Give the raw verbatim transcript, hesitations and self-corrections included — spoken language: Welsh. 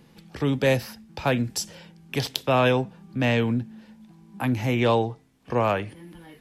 rhywbeth, paent, gyllddail, mewn, angheuol, rai.